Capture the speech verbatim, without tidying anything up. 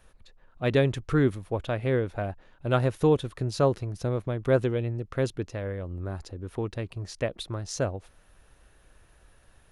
I don't approve of what I hear of her, and I have thought of consulting some of my brethren in the presbytery on the matter before taking steps myself.